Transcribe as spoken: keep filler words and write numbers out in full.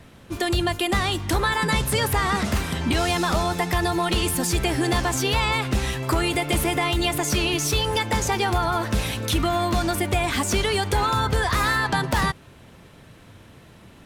本当に負けない止まらない強さ、両山大高の森、そして船橋へ恋立て世代に優しい新型車両、希望を乗せて走るよ東武アーバンパー